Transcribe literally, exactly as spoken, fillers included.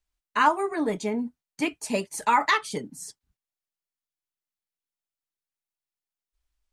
Our religion dictates our actions.